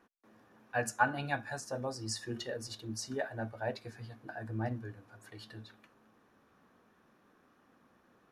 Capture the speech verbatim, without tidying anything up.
Als Anhänger Pestalozzis fühlte er sich dem Ziel einer breit gefächerten Allgemeinbildung verpflichtet.